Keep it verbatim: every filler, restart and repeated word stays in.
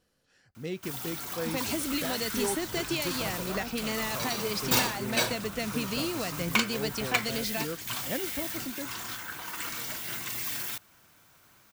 في الحزب لمدة ستة أيام إلى حين انعقاد اجتماع المكتب التنفيذي والتهديد باتخاذ الإجراءات.